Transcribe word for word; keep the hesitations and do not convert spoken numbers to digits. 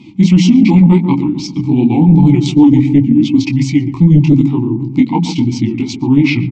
His was soon joined by others, until a long line of swarthy figures was to be seen clinging to the cover with the obstinacy of desperation.